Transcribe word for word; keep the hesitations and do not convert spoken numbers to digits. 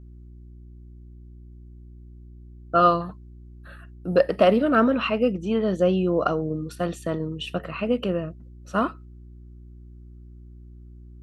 اه، ب... تقريبا عملوا حاجة جديدة زيه او مسلسل، مش فاكرة حاجة كده، صح؟